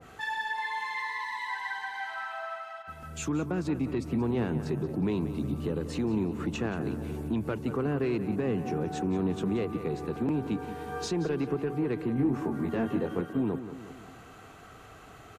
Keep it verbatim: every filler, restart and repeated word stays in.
Sulla base di testimonianze, documenti, dichiarazioni ufficiali, in particolare di Belgio, ex Unione Sovietica e Stati Uniti, sembra di poter dire che gli U F O guidati da qualcuno